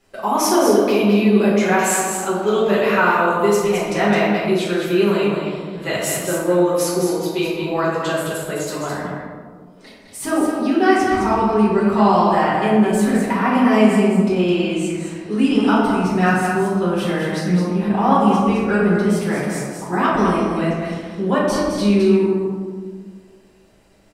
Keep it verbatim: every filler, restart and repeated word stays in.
Also, can you address a little bit how this pandemic is revealing this, the role of schools being more than just a place to learn? So you guys probably recall that in the sort of agonizing days leading up to these mass school closures, you know, you had all these big urban districts grappling with what to do